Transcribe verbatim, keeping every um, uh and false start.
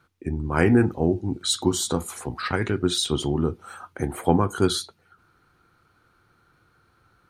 In meinen Augen ist Gustav vom Scheitel bis zur Sohle ein frommer Christ.